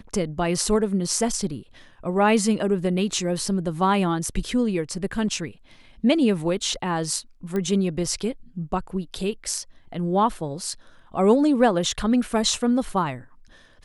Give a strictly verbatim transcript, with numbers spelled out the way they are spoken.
affected by a sort of necessity arising out of the nature of some of the viands peculiar to the country, many of which, as Virginia biscuit, buckwheat cakes, and waffles, are only relished coming fresh from the fire.